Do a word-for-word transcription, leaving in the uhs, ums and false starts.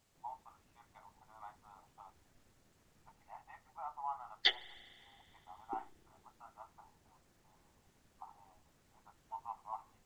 اوصل للشركه او الحاجه اللي انا عايز اشتغل فيها. لكن اهدافي بقى طبعا انا في حاجات كتير ممكن اعملها، عايز مثلا افتح مع- مطعم لوحدي،